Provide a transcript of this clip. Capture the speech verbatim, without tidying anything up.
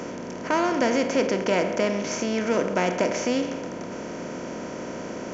How long does it take to get Dempsey Road by taxi?